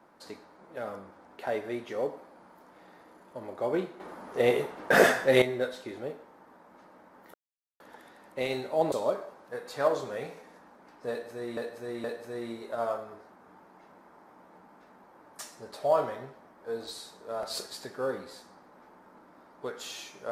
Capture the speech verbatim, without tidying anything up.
um, K V job on my gobby, and, and excuse me, and on the site it tells me that the that the that the um, the timing is uh, six degrees, which